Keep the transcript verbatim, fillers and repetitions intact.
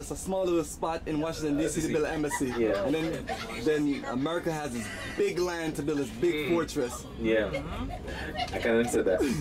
It's a small little spot in Washington D C to build an embassy. Yeah. And then then America has this big land to build this big mm. fortress. Yeah. I can answer that.